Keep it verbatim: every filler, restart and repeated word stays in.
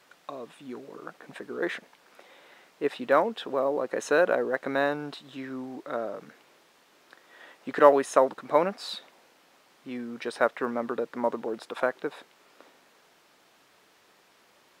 of your configuration. If you don't, well, like I said, I recommend you, um, you could always sell the components. You just have to remember that the motherboard's defective.